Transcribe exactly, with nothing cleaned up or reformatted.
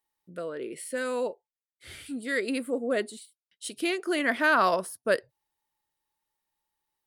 ability. So your evil witch, she can't clean her house, but